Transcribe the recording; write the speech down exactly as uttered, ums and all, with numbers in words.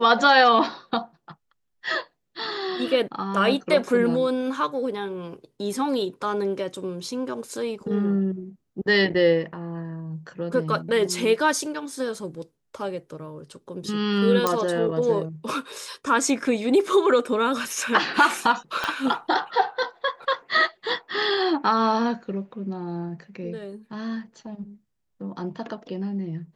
맞아요. 이게 아, 나이대 그렇구나. 불문하고 그냥 이성이 있다는 게 좀 신경 쓰이고, 음, 네네. 아, 그러니까, 그러네. 네, 음, 제가 신경 쓰여서 못 하겠더라고요, 조금씩. 음, 그래서 맞아요, 저도 맞아요. 다시 그 유니폼으로 돌아갔어요. 아, 그렇구나. 그게, 네. 아, 참, 좀 안타깝긴 하네요.